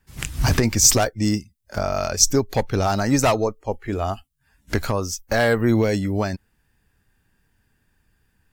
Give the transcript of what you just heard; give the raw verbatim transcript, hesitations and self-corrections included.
I think it's slightly, uh, still popular. And I use that word popular because everywhere you went,